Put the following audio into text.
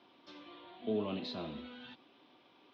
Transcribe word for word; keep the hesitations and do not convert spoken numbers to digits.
all on its own.